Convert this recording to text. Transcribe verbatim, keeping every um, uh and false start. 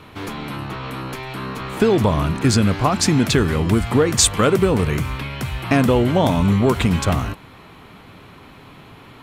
Filbond is an epoxy material with great spreadability and a long working time.